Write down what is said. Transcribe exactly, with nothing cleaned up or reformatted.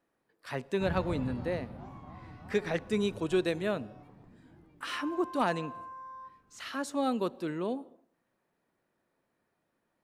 갈등을 하고 있는데 그 갈등이 고조되면 아무것도 아닌 것, 사소한 것들로